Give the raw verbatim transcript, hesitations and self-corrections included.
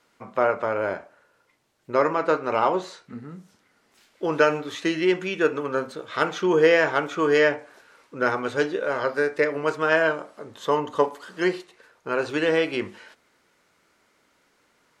bei, bei der Norma dort raus. Mhm. Und dann steht die irgendwie dort und dann Handschuhe her, Handschuhe her. Und dann haben wir es halt, hat der Omersmeier so einen Kopf gekriegt und hat es wieder hergegeben.